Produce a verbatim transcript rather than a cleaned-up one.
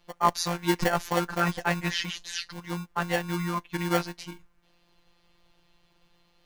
absolvierte erfolgreich ein Geschichtsstudium an der New York University.